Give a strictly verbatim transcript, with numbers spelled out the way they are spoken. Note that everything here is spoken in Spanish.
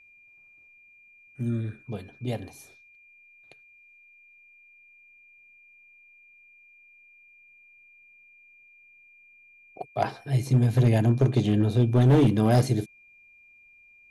Mm, bueno, viernes. Ah, ahí sí me fregaron porque yo no soy bueno y no voy a decir